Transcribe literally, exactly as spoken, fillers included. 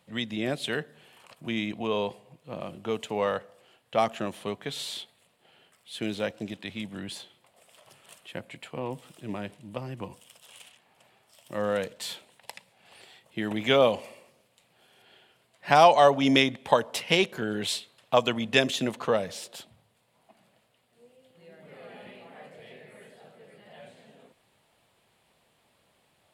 read the answer, we will uh, go to our doctrinal focus as soon as I can get to Hebrews chapter twelve in my Bible. All right, here we go. How are we made partakers of the redemption of Christ?